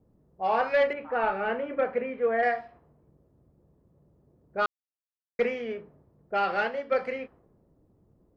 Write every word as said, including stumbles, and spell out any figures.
already कागानी बकरी जो है, बकरी कागानी बकरी